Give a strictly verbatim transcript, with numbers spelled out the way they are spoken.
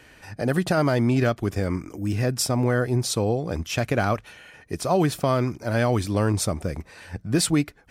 And every time I meet up with him, we head somewhere in Seoul and check it out. It's always fun, and I always learn something. This week,